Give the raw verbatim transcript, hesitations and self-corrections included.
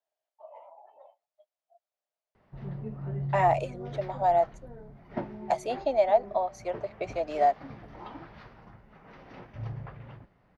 Ah, es mucho más barato. ¿Así en general o cierta especialidad?